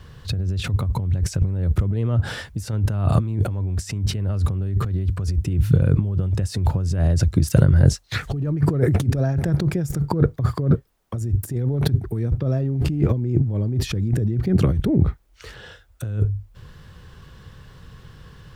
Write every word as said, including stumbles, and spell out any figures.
Ez egy sokkal komplexebb, nagyobb probléma, viszont a, a mi a magunk szintjén azt gondoljuk, hogy egy pozitív módon teszünk hozzá ez a küzdelemhez. Hogy amikor kitaláltátok ezt, akkor, akkor az egy cél volt, hogy olyat találjunk ki, ami valamit segít egyébként rajtunk? Ö,